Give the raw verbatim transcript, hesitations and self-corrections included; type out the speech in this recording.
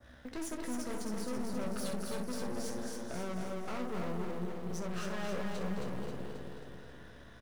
This consulting works for purposes of our role is on high agenda.